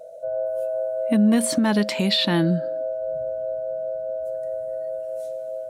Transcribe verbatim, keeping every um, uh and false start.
In this meditation,